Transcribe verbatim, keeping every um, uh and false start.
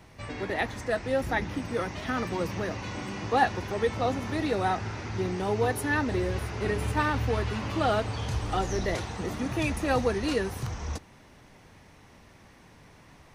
what the extra step is, so I can keep you accountable as well. But before we close this video out, you know what time it is. It is time for the plug of the day. If you can't tell what it is,